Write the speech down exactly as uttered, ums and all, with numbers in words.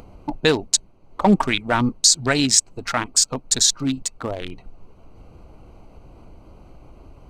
not built. Concrete ramps raised the tracks up to street grade.